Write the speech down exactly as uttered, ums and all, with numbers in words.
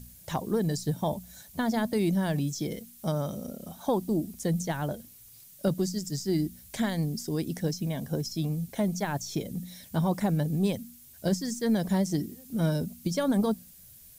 讨论的时候，大家对于它的理解呃厚度增加了，而不是只是看所谓一颗星两颗星，看价钱，然后看门面，而是真的开始呃比较能够